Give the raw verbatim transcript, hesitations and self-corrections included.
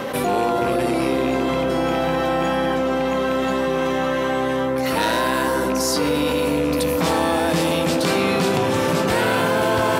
Can't seem to find you now.